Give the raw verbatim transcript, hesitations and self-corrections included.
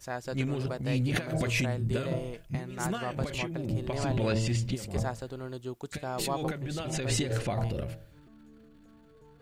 не может никак починить, да? Мы знаем, почему посыпалась система. Всего комбинация всех факторов.